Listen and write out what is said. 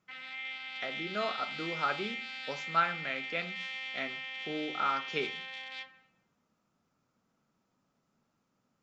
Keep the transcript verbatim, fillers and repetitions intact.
Eddino Abdul Hadi, Osman Merchant, and Hoo Ah Kay.